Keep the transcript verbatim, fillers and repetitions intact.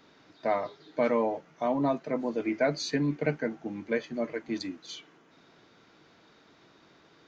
Però a una altra modalitat sempre que en compleixin els requisits.